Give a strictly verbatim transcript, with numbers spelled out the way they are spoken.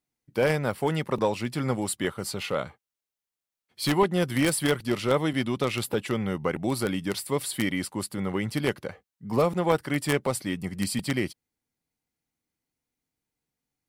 Тая на фоне продолжительного успеха США. Сегодня две сверхдержавы ведут ожесточенную борьбу за лидерство в сфере искусственного интеллекта, главного открытия последних десятилетий.